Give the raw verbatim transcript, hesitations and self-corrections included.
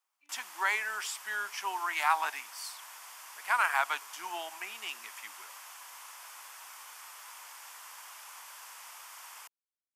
to greater spiritual realities. They kind of have a dual meaning, if you will.